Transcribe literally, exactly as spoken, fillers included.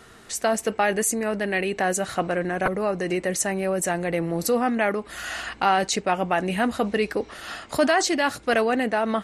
تاسو ته پاره د سیمې او د نړۍ تازه خبرونه راوړو او د دې ترڅنګ یو ځانګړې موضوع هم راوړو چې په هغه باندې هم خبرې کوو. خدا چې دا خبرونه د